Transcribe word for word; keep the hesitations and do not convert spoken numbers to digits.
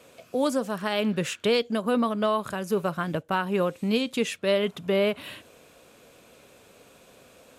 Unser Verein besteht noch immer noch, also wir haben ein paar Jahre nicht gespielt bei